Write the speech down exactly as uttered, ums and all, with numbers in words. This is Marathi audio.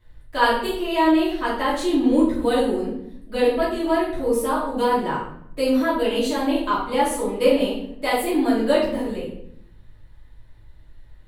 कार्तिकेयाने हाताची मूठ वळवून गणपतीवर ठोसा उगारला तेव्हा गणेशाने आपल्या सोंडेने त्याचे मनगट धरले.